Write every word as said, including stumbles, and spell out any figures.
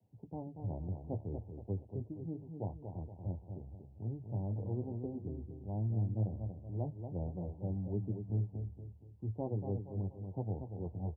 Upon Tom's supper was taking his flock out pasture, when he found a little baby lying in the meadow, left there by some wicked person, who thought it was too much trouble to look after.